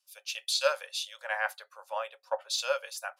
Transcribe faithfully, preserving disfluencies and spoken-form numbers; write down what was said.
for chip service, you're going to have to provide a proper service. That